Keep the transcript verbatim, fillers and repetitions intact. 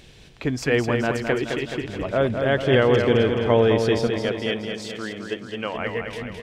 can say, say when that's going to be. Like, uh, actually, I was going to probably say something at the end of the stream that, you know, I